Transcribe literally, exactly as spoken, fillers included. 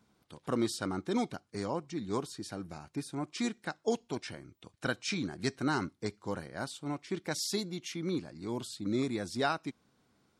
Promessa mantenuta e oggi gli orsi salvati sono circa ottocento. Tra Cina, Vietnam e Corea sono circa sedicimila gli orsi neri asiatici.